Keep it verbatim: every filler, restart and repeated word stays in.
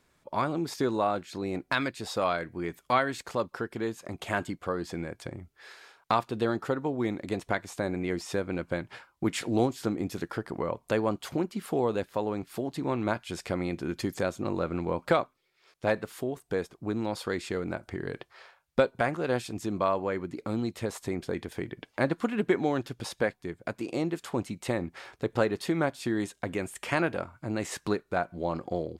Ireland was still largely an amateur side with Irish club cricketers and county pros in their team. After their incredible win against Pakistan in the oh seven event, which launched them into the cricket world, they won twenty-four of their following forty-one matches coming into the two thousand eleven World Cup. They had the fourth best win-loss ratio in that period. But Bangladesh and Zimbabwe were the only test teams they defeated. And to put it a bit more into perspective, at the end of twenty ten, they played a two-match series against Canada and they split that one all.